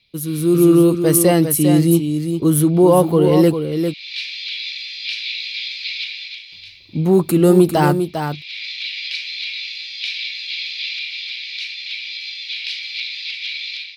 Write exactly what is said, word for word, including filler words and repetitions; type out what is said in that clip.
ruru pasentị iri ozugbo ọ kụrụ elekere bụ kilomita atọ.